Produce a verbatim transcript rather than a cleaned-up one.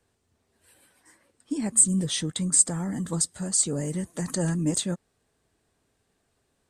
He had seen the shooting star and was persuaded that a meteor